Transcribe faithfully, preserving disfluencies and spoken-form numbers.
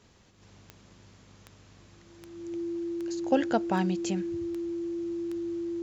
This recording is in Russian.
сколько памяти